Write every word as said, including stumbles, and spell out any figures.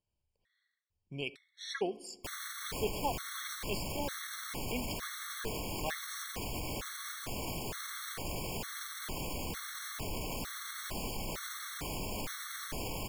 Nick Schultz, the top, the score, in